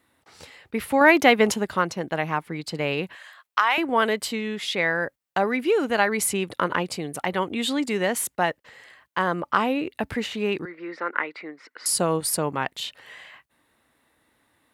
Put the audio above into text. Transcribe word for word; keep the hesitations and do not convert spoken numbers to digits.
Before I dive into the content that I have for you today, I wanted to share a review that I received on iTunes. I don't usually do this, but um, I appreciate reviews on iTunes so, so much.